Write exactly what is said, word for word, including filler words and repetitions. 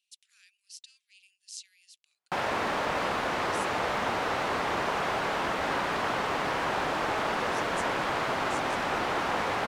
Prime was still reading the serious book.